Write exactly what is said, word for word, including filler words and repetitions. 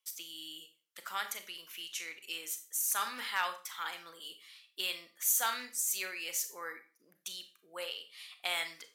the the content being featured is somehow timely in some serious or deep way. And